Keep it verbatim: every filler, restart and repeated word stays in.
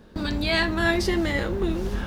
มันแย่มากใช่ไหมมึง